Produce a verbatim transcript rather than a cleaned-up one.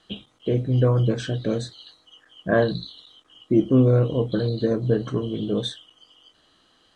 taking down the shutters, and people were opening their bedroom windows.